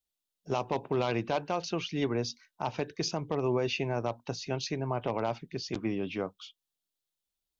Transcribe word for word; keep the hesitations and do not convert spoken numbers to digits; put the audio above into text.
La popularitat dels seus llibres ha fet que se'n produeixin adaptacions cinematogràfiques i videojocs.